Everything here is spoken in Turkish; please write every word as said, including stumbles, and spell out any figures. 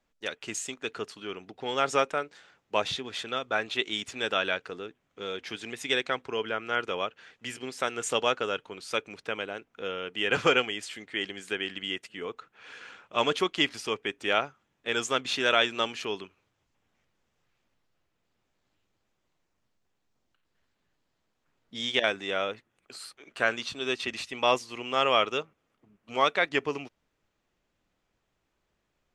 Ya kesinlikle katılıyorum. Bu konular zaten başlı başına bence eğitimle de alakalı. Ee, çözülmesi gereken problemler de var. Biz bunu seninle sabaha kadar konuşsak muhtemelen e, bir yere varamayız çünkü elimizde belli bir yetki yok. Ama çok keyifli sohbetti ya. En azından bir şeyler aydınlanmış oldum. İyi geldi ya. S- Kendi içimde de çeliştiğim bazı durumlar vardı. Muhakkak yapalım.